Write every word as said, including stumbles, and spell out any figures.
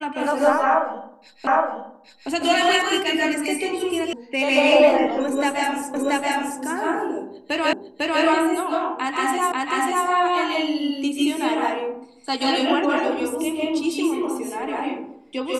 la profesora. O sea, tú le vas a explicar, es que tú quieres leer, tú estabas, estabas buscando. Pero, pero antes no, antes, antes estaba el, el diccionario. O sea, yo recuerdo, yo busqué muchísimo el diccionario. Yo busqué